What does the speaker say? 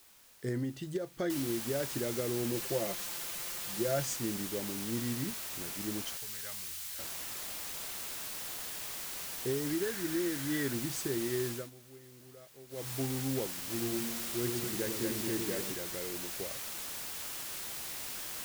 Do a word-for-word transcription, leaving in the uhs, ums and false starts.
Emiti gya payini egya kiragala omukwafu gyasimbibwa mu nnyiriri nga giri mu kikomera munda. Ebire bino ebyeru biseeyeeza mu bwengula obwa bbululu waggulu w'ekibira ky'emiti egya kiragala omukwafu.